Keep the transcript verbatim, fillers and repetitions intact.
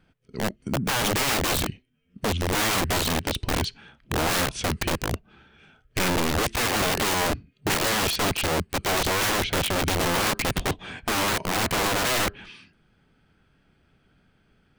They're very busy. It's very busy at this place. Lots of people. And we thought we were going the other section, but there was another section where there were more people. And I went over there.